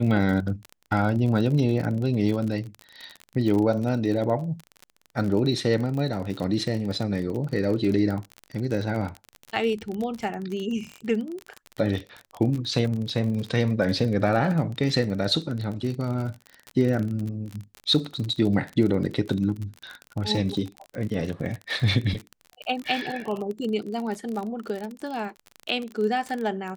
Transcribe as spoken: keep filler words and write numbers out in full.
Nhưng mà ờ nhưng mà giống như anh với người yêu anh đi, ví dụ anh nói anh đi đá bóng, anh rủ đi xem á, mới đầu thì còn đi xe nhưng mà sau này rủ thì đâu có chịu đi đâu. Em biết tại sao à? Tại vì thủ môn chả làm gì. Đứng. Tại vì cũng xem xem xem toàn xem người ta đá không, cái xem người ta xúc anh không, chứ có chứ anh xúc vô mặt vô đồ này kia tùm lum, thôi Ồ, xem chi ở nhà cho khỏe. em em em có mấy kỷ niệm ra ngoài sân bóng buồn cười lắm, tức là em cứ ra sân lần nào